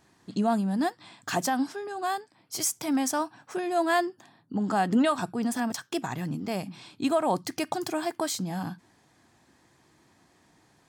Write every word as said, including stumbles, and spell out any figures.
이왕이면은 가장 훌륭한 시스템에서 훌륭한 뭔가 능력을 갖고 있는 사람을 찾기 마련인데 이거를 어떻게 컨트롤할 것이냐.